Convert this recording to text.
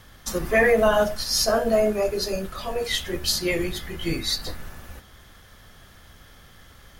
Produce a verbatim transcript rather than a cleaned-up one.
The very last Sunday Magazine comic strip series produced.